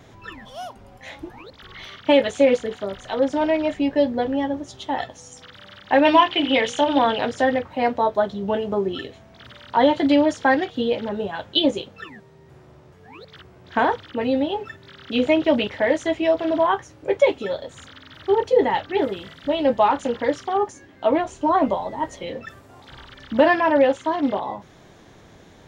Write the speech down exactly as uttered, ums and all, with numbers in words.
Hey, but seriously, folks, I was wondering if you could let me out of this chest. I've been locked in here so long, I'm starting to cramp up like you wouldn't believe. All you have to do is find the key and let me out. Easy. Huh? What do you mean? Do you think you'll be cursed if you open the box? Ridiculous. Who would do that, really? Wait in a box and curse folks? A real slime ball, that's who. But I'm not a real slime ball.